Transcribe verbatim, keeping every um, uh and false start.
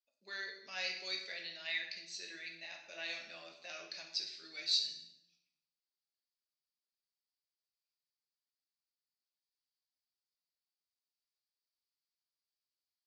We're my boyfriend and I are considering that, but I don't know if that'll come to fruition.